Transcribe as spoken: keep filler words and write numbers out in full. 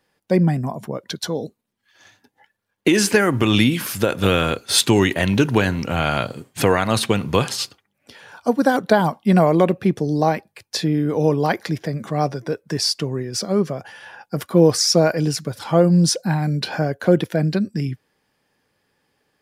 they may not have worked at all. Is there a belief that the story ended when uh, Theranos went bust? Oh, without doubt. You know, a lot of people like to, or likely think rather, that this story is over. Of course, uh, Elizabeth Holmes and her co-defendant, the